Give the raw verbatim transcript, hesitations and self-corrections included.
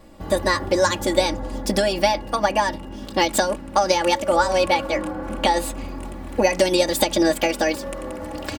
does not belong to them. To do an event, oh my god. Alright, so, oh yeah, we have to go all the way back there, because we are doing the other section of the scary stories.